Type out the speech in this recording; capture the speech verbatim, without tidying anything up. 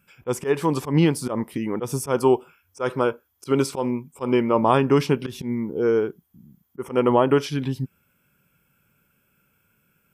das Geld für unsere Familien zusammenkriegen. Und das ist halt so, sag ich mal, zumindest von, von dem normalen durchschnittlichen, äh, von der normalen durchschnittlichen